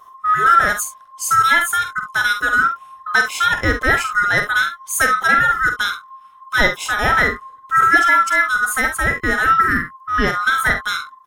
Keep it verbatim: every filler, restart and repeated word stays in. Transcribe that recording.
म्हणूनच सूर्याचे उत्तरेकडून अक्षय उद्देश पूर्णपणे संपन्न होता. त्या क्षणाला पूर्वजांच्या दिवसाचे विराम मानला जातो.